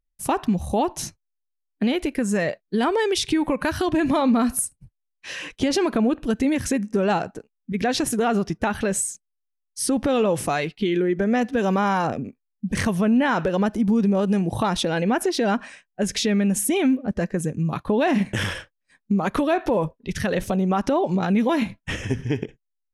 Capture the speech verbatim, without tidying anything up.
תרופת מוחות, אני הייתי כזה, למה הם השקיעו כל כך הרבה מאמץ? כי יש שם כמות פרטים יחסית גדולה, בגלל שהסדרה הזאת היא תכלס סופר לואו-פיי, כאילו היא באמת ברמה, בכוונה, ברמת עיבוד מאוד נמוכה של האנימציה שלה, אז כשהם מנסים, אתה כזה, מה קורה? מה קורה פה? להתחלף אנימטור? מה אני רואה?